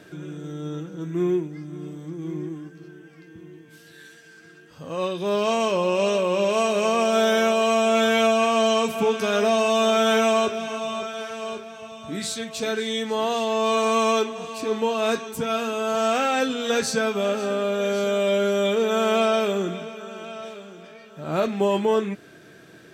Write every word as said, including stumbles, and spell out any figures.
آقا فقرا پیش کریمان که معطل نشوند، اما من